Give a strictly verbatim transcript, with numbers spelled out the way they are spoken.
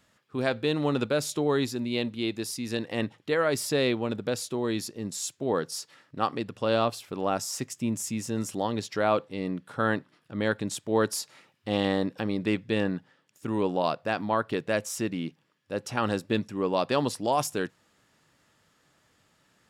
who have been one of the best stories in the N B A this season, and dare I say, one of the best stories in sports. Not made the playoffs for the last sixteen seasons, longest drought in current American sports, and I mean, they've been through a lot. That market, that city, that town has been through a lot. They almost lost their